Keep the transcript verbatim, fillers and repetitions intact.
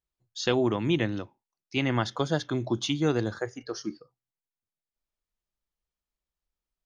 Seguro, mírenlo. Tiene más cosas que un cuchillo del ejército suizo.